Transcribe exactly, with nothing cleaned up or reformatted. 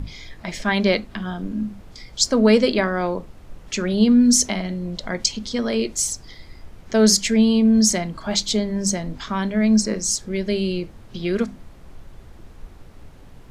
I find it, um, just the way that Yarrow dreams and articulates those dreams and questions and ponderings is really beautiful.